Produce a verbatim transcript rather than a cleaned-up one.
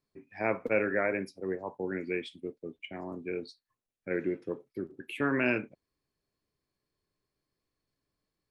have better guidance? How do we help organizations with those challenges? How do we do it through, through procurement?